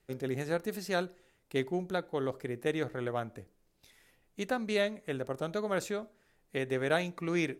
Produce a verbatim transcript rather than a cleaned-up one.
inteligencia artificial que cumpla con los criterios relevantes. Y también el Departamento de Comercio eh, deberá incluir